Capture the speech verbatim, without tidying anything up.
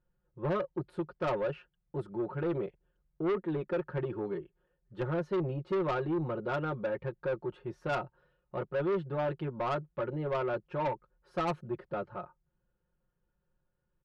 वह उत्सुकतावश उस गोखड़े में ओट लेकर खड़ी हो गई, जहां से नीचे वाली मर्दाना बैठक का कुछ हिस्सा और प्रवेश द्वार के बाद पड़ने वाला चौक साफ दिखता था।